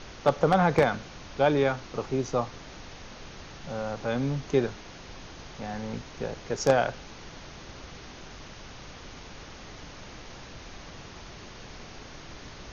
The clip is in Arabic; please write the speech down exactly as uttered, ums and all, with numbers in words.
طب تمنها كام؟ غالية رخيصة؟ آه فاهمني كده يعني كسعر.